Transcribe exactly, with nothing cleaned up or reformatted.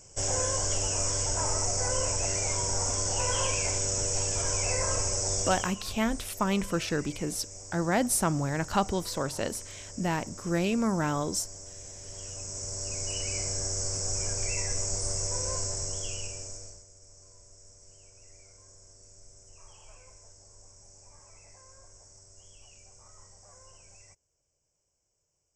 But I can't find for sure, because I read somewhere in a couple of sources that gray morels